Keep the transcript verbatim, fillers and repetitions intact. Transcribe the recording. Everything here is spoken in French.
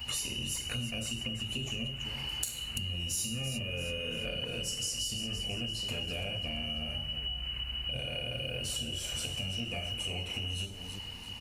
c'est, c'est quand même assez compliqué, tu vois. Mais sinon, euh, sinon le problème, c'est que derrière, ben, euh, sur, sur certains jeux, ben, il faut se retrouver les autres.